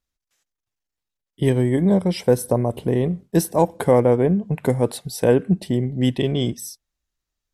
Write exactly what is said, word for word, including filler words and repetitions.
Ihre jüngere Schwester Madeleine ist auch Curlerin und gehört zum selben Team wie Denise.